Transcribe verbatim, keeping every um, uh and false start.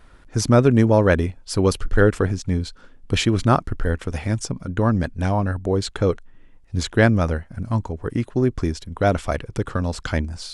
His mother knew already, so was prepared for his news, but she was not prepared for the handsome adornment now on her boy's coat, and his grandmother and uncle were equally pleased and gratified at the colonel's kindness.